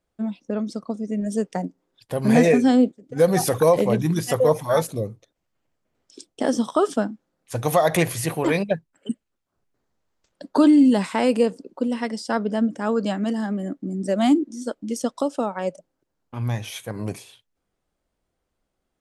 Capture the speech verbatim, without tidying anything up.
احترام ثقافة الناس التانية. طب ما الناس هي مثلا اللي ده مش بتتريق ثقافة، اللي دي مش بتتريق ثقافة على أصلا. لا ثقافة. ثقافة أكل الفسيخ والرنجة. كل حاجة كل حاجة الشعب ده متعود يعملها من من زمان، دي ث- دي ثقافة وعادة. آه، ماشي كملي.